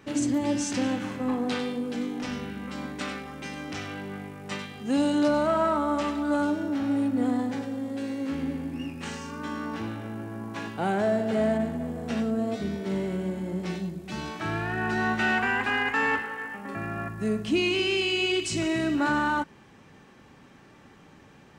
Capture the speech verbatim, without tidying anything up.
have stopped falling. The long, lonely nights are now at an end. The key to my